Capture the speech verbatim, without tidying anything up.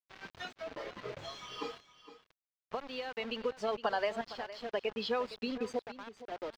Bon dia, benvinguts al Penedès en xarxa d'aquest dijous vint-i-set de març de dos